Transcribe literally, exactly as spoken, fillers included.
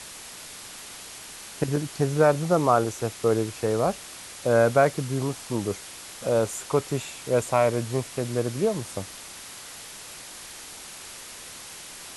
Kedi, kedilerde de maalesef böyle bir şey var. Ee, belki duymuşsundur. Ee, Scottish vesaire cins kedileri biliyor musun?